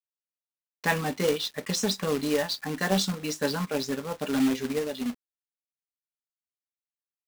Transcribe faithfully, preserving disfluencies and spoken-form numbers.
Tanmateix, aquestes teories encara són vistes amb reserva per la majoria dels investigadors.